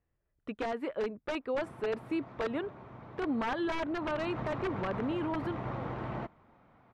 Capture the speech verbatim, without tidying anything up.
تِکیازِ أنٛدۍ پٔکۍ اوس سٲرسٕے پٔلیُن تہٕ مل لارنہٕ ورٲے تتہِ وۄدنی روزُن